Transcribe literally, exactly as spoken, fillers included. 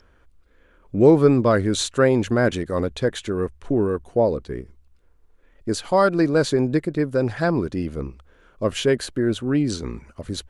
woven by his strange magic on a texture of poorer quality, is hardly less indicative than Hamlet even, of Shakespeare's reason, of his